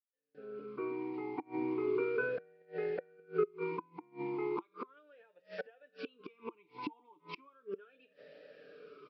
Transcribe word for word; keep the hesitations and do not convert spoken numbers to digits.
I currently have a seventeen game winning total of two hundred ninety.